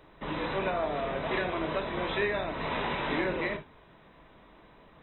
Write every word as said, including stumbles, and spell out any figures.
Intentó la tira de manotazo y no llega. Primero que